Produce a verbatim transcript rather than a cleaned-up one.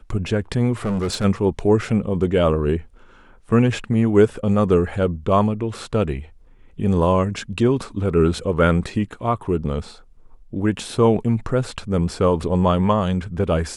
projecting from the central portion of the gallery, furnished me with another hebdomadal study, in large gilt letters of antique awkwardness, which so impressed themselves on my mind that I